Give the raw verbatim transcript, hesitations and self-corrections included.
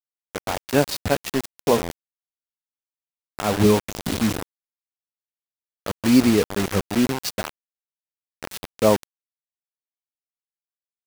if I just touch his cloak, I will be healed. Immediately her bleeding stopped. She felt